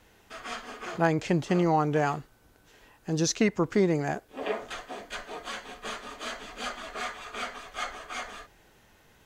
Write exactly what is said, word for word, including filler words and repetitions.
And I can continue on down. And just keep repeating that.